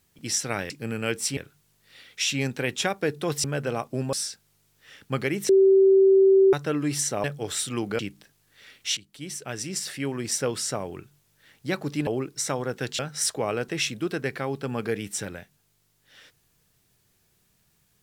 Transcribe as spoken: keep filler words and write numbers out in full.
Israel în înălțime și întrecea pe toți de la umăr. Măgărița tatălui Saul o slugă și Chis a zis fiului său Saul: ia cu tine Saul sau rătăcea, scoală-te și du-te de caută măgărițele.